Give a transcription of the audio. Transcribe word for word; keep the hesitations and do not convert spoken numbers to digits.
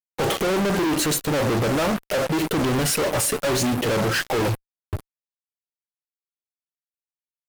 Od toho nebudu cestovat do Brna, tak bych to donesl asi až zítra do školy.